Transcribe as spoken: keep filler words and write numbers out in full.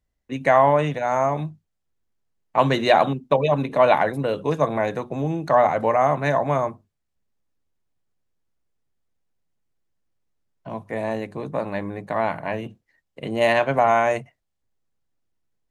Đi coi được không? Ông bây giờ ông tôi với ông đi coi lại cũng được, cuối tuần này tôi cũng muốn coi lại bộ đó, ông thấy ổn không? Ok, vậy cuối tuần này mình đi coi lại vậy nha, bye bye.